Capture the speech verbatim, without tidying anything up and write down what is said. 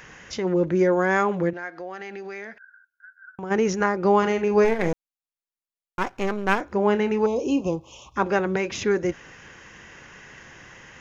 And we'll be around. We're not going anywhere. Money's not going anywhere. And I am not going anywhere either. I'm going to make sure that